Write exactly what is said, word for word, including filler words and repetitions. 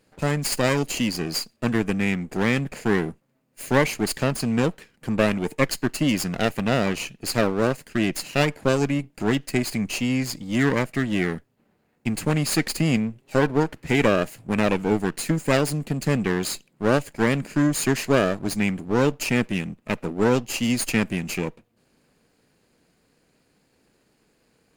Pine-style cheeses under the name Grand Cru. Fresh Wisconsin milk combined with expertise in affinage is how Roth creates high-quality, great-tasting cheese year after year. In twenty sixteen, hard work paid off when out of over two thousand contenders, Roth Grand Cru Surchoix was named World Champion at the World Cheese Championship.